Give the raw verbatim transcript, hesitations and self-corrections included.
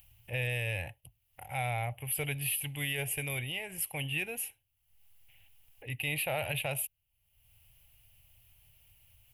É, a professora distribuía cenourinhas escondidas e quem acha- achasse